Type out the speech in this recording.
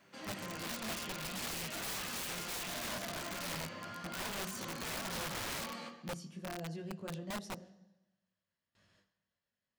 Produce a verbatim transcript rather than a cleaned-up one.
Mais si tu vas à Zurich ou à Genève, ça...